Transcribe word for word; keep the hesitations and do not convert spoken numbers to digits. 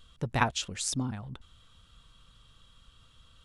The bachelor smiled.